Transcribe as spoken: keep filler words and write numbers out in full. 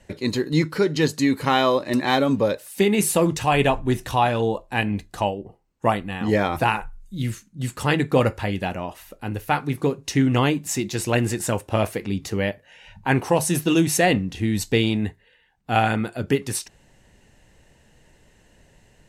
Like inter- you could just do Kyle and Adam, but Finn is so tied up with Kyle and Cole right now yeah. that you've you've kind of got to pay that off. And the fact we've got two knights, it just lends itself perfectly to it. And Cross is the loose end, who's been um, a bit distracted.